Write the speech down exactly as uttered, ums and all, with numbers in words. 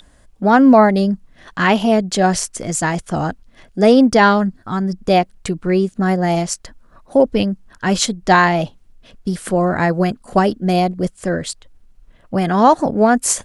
One morning, I had just, as I thought, lain down on the deck to breathe my last, hoping I should die before I went quite mad with thirst, when all at once